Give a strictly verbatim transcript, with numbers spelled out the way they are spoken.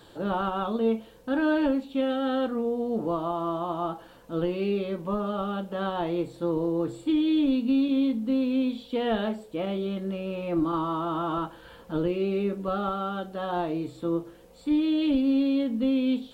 Але розчарували, бодай сусіди, щастя й нема. Бодай сусіди,